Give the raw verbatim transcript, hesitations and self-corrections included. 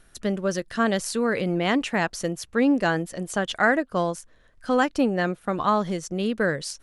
husband was a connoisseur in man-traps and spring guns and such articles, collecting them from all his neighbors.